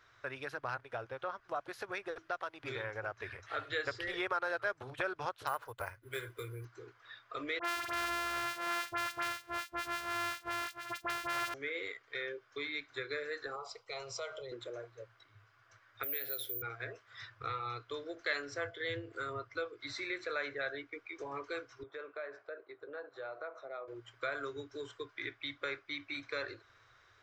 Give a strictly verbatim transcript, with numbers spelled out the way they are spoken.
तरीके से बाहर निकालते हैं, तो हम वापस से वही गंदा पानी पी रहे हैं अगर आप देखें। अब जैसे जबकि ये माना जाता है भूजल बहुत साफ होता है। बिल्कुल बिल्कुल। और मैं में कोई एक जगह है जहाँ से कैंसर ट्रेन चलाई जाती है, हमने ऐसा सुना है। आ, तो वो कैंसर ट्रेन आ, मतलब इसीलिए चलाई जा रही क्योंकि वहाँ का भूजल का स्तर इतना ज़्यादा खराब हो चुका है, लोगों को उसको P P P, P, P कर